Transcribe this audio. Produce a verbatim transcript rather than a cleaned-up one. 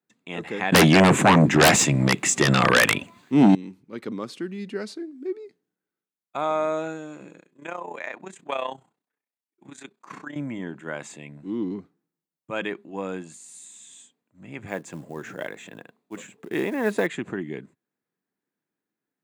and okay. had a uniform dressing mixed in already. Hmm, like a mustardy dressing, maybe? Uh, no, it was, well, it was a creamier dressing. Ooh. But it was, may have had some horseradish in it, which was, it's actually pretty good.